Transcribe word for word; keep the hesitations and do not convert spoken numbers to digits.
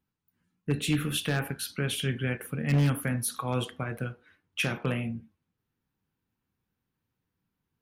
The Chief of Staff expressed regret for any offence caused by the chaplain.